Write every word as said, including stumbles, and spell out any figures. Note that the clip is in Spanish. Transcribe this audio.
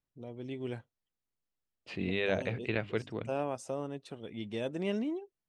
la película. Sí, era, Ya, e- era fuerte igual. estaba basado en hechos reales. ¿Y qué edad tenía el niño?